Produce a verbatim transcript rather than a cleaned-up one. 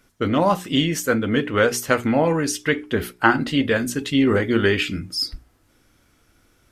The Northeast and the Midwest have more restrictive anti-density regulations.